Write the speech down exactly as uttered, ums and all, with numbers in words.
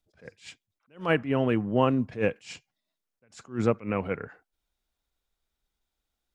pitch. There might be only one pitch that screws up a no-hitter.